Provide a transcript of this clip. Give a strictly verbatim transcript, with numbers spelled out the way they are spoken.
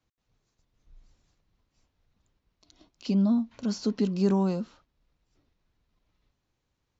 кино про супергероев